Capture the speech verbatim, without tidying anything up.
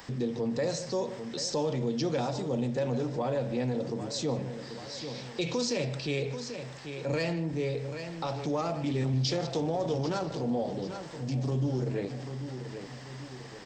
del contesto storico e geografico all'interno del quale avviene la propulsione. E cos'è che rende attuabile un certo modo o un altro modo di produrre